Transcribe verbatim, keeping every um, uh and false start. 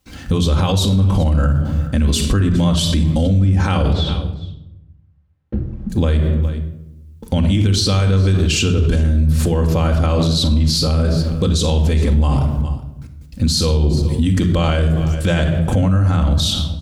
It was a house on the corner, and it was pretty much the only house. Like, like on either side of it, it should have been four or five houses on each side, but it's all vacant lot. And so you could buy that corner house